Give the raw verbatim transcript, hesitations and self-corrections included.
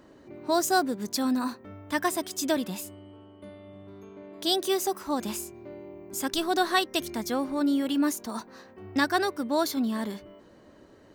放送部部長の高崎千鳥です。緊急速報です。先ほど入ってきた情報によりますと、中野区某所にある